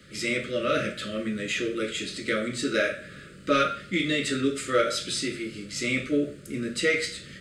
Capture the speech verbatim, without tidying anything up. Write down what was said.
example, and I don't have time in these short lectures to go into that, but you need to look for a specific example in the text.